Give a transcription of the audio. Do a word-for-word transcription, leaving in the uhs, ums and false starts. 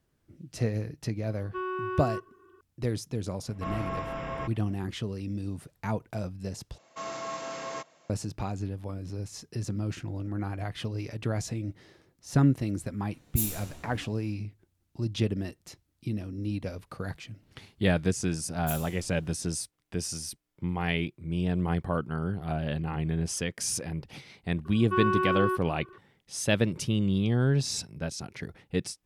to together. But there's there's also the negative. We don't actually move out of this. This is positive, one is this is emotional, and we're not actually addressing some things that might be of actually legitimate, you know, need of correction. Yeah, this is uh, like I said, this is this is my me and my partner, uh, a nine and a six, and and we have been together for like seventeen years. That's not true. It's